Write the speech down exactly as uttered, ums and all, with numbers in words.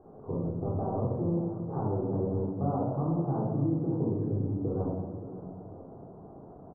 کل و براشون تغییر نصفت همون ترکیبی که خودشون دوست دارن.